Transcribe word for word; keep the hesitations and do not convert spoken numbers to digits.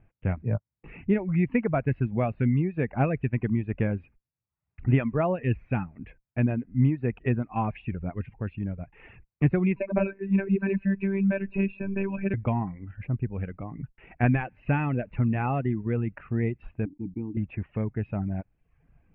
Yeah. Yeah. You know, you think about this as well. So music, I like to think of music as the umbrella is sound, and then music is an offshoot of that, which of course you know that. And so when you think about it, you know, even if you're doing meditation, they will hit a gong, or some people hit a gong. And that sound, that tonality really creates the ability to focus on that